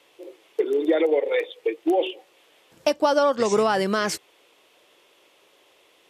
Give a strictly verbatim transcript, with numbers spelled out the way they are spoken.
pero un diálogo respetuoso. Ecuador logró además